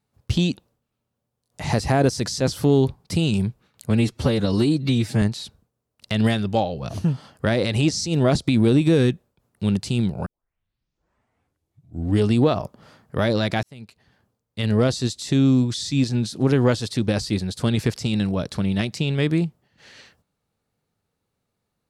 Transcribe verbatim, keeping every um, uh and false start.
Pete has had a successful team when he's played elite defense and ran the ball well, right? And he's seen Russ be really good when the team ran really well, right? Like, I think in Russ's two seasons, what are Russ's two best seasons? twenty fifteen and what, twenty nineteen maybe?